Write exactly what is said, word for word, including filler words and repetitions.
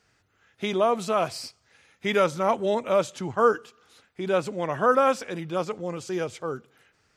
He loves us. He does not want us to hurt. He doesn't want to hurt us, and He doesn't want to see us hurt.